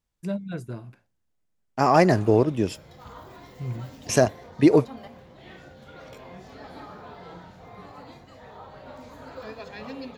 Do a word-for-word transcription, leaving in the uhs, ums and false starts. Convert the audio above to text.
İzlenmezdi abi. Ha, aynen doğru diyorsun. Hı. Mesela bir o ortam ne?